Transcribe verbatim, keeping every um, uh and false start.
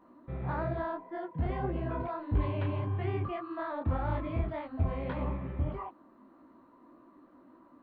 I love to feel you on me, speaking my body language.